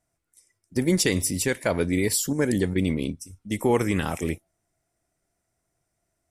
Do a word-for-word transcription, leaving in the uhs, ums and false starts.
De Vincenzi cercava di riassumere gli avvenimenti, di coordinarli.